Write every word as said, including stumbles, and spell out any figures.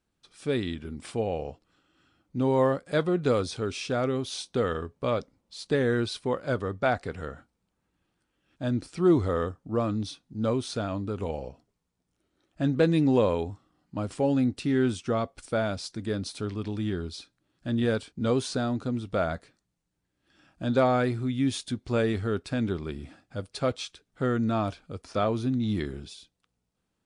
fade and fall, nor ever does her shadow stir, but stares for ever back at her, and through her runs no sound at all. And bending low, my falling tears drop fast against her little ears, and yet no sound comes back, and I who used to play her tenderly have touched her not a thousand years.